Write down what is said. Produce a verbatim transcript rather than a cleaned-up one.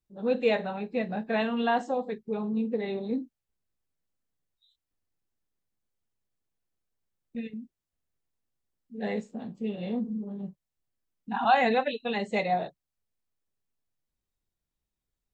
Muy tierno, muy tierno. Crean un lazo afectivo muy increíble. Sí, ahí está, sí. Bueno. No, es la película en serio, a ver.